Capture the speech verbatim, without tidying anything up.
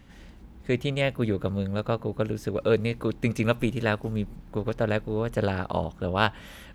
คือที่เนี้ยกูอยู่กับมึงแล้วก็กูก็รู้สึกว่าเออเนี่ยกูจริงๆแล้วปีที่แล้วกูมีกูก็ตอนแรกกูว่าจะลาออกแต่ว่า